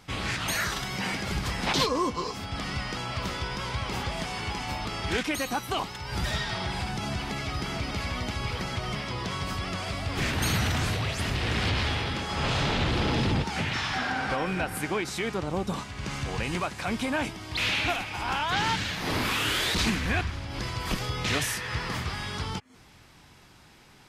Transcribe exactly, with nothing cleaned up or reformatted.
受けて立つぞ。どんなすごいシュートだろうと俺には関係ない。よし。